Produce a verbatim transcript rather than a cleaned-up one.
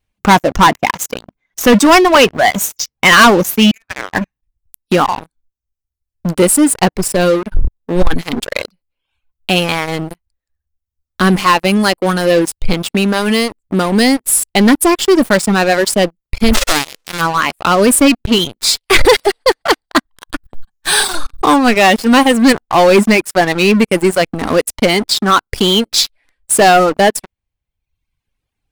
Profit Podcasting. So join the wait list, and I will see you there. Y'all, this is episode one hundred, and I'm having like one of those pinch me moment moments, and that's actually the first time I've ever said pinch right in my life. I always say peach. Oh my gosh, and my husband always makes fun of me because he's like, no, it's pinch, not peach. So that's